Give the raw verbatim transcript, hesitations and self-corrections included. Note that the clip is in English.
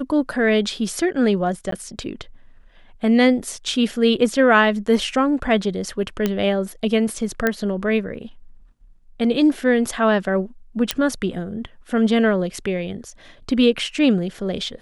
physical courage he certainly was destitute. And thence, chiefly, is derived the strong prejudice which prevails against his personal bravery. An inference, however, which must be owned, from general experience, to be extremely fallacious.